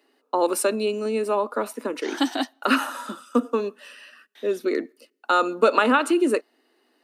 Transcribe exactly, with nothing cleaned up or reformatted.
all of a sudden Yingli is all across the country. um, it was weird. Um, but my hot take is that